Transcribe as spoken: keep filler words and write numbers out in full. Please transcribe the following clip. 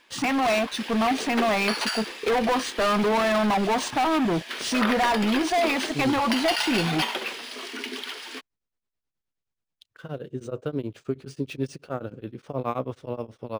sendo ético, não sendo ético, eu gostando ou eu não gostando, se viraliza, esse que é meu objetivo. Cara, exatamente, foi o que eu senti nesse cara. Ele falava, falava, falava,